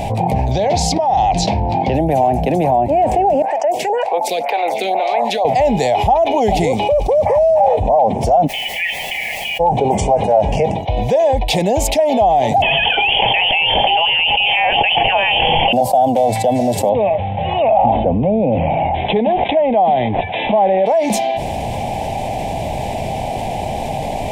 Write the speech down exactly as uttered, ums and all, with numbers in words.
They're smart. Get in behind, get in behind. Yeah, see what you have to do, Kenneth? Looks like Kenneth's doing a mean job. And they're hardworking. Well done. Oh, it looks like a kid. They're Kenner's Canine. The farm dog's jumping the trough. Oh, man. Kenner's Canine. Friday at eight.